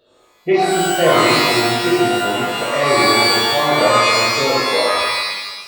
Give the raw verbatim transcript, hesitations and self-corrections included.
Hickman Ferry is a shipping point for areas of Clyde and Turfway.